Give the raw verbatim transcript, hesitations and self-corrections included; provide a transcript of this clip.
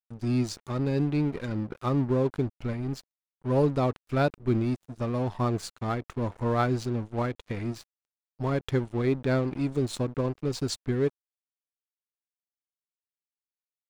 These unending and unbroken plains rolled out flat beneath the low-hung sky to a horizon of white haze, might have weighed down even so dauntless a spirit.